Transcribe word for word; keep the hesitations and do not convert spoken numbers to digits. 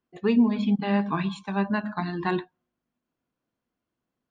et võimuesindajad vahistavad nad kaldal.